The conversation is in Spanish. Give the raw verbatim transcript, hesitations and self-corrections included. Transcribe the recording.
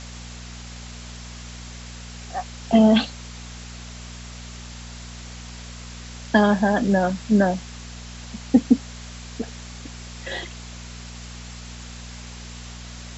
Ah, ajá, no, no.